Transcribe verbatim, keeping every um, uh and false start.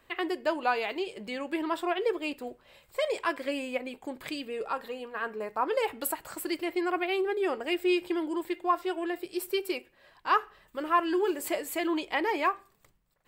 عند الدوله، يعني ديروا به المشروع اللي بغيتو. ثاني اغري يعني يكون بريفي واغري من عند ليطا مليح، بصح تخسري ثلاثين أربعين مليون غير في كيما نقولوا في كوافير ولا في استيتيك. اه من نهار الاول سالوني انايا